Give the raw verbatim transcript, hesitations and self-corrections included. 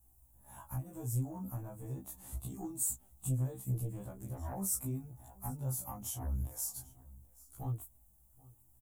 Eine Version einer Welt, die uns die Welt, in die wir dann wieder rausgehen, anders anschauen lässt. Und